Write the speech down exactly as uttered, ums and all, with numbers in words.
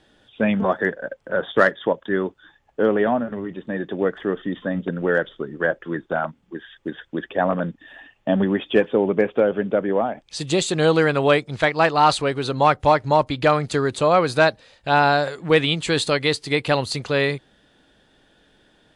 seemed like a, a straight swap deal early on, and we just needed to work through a few things, and we're absolutely wrapped with um, with, with with Callum, and, and we wish Jets all the best over in W A. Suggestion earlier in the week, in fact late last week, was that Mike Pike might be going to retire. Was that uh, where the interest, I guess, to get Callum Sinclair